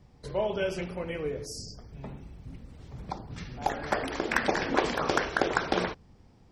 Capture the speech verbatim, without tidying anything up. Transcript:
Valdez and Cornelius.